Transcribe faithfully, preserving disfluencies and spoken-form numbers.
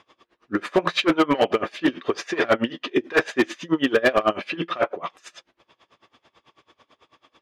Le fonctionnement d'un filtre céramique est assez similaire à un filtre à quartz.